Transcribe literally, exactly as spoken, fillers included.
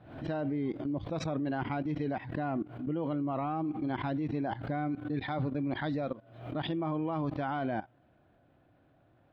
كتاب المختصر من أحاديث الأحكام بلوغ المرام من أحاديث الأحكام للحافظ ابن حجر رحمه الله تعالى.